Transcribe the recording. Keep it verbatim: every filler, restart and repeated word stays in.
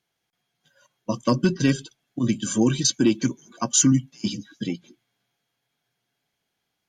Wat dat betreft moet ik de vorige spreker ook absoluut tegenspreken.